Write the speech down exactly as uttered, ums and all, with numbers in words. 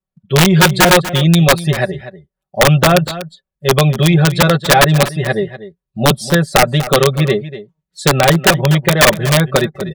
ଦୁଇ ହଜାର ତିନି ମସିହାରେ ଅନ୍ଦାଜ ଏବଂ ଦୁଇ ହଜାର ଚାରି ମସିହାରେ ମୁଝସେ ଶାଦି କରୋଗିରେ ସେ ନାୟିକା ଭୂମିକାରେ ଅଭିନୟ କରିଥିଲେ।